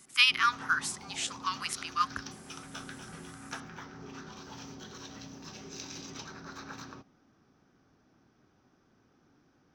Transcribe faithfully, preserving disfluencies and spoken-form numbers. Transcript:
Stay at Elmhurst, and you shall always be welcome.